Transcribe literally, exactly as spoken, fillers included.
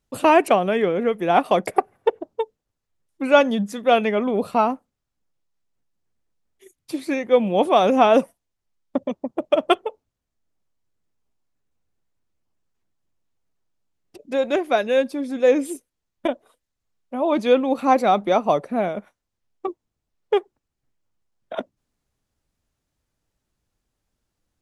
哈长得有的时候比他好看，不知道你知不知道那个鹿哈，就是一个模仿他的。对对，反正就是类似。然后我觉得鹿哈长得比较好看。